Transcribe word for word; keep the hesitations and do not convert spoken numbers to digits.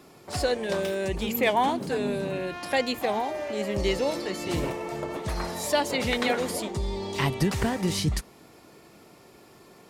Personnes euh, différentes, euh, très différentes les unes des autres, et c'est... ça c'est génial aussi. À deux pas de chez toi.